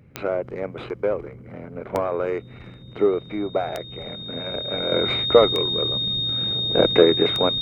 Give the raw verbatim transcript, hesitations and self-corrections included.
inside the embassy building, and while they threw a few back and uh, uh, struggled with them, that they just went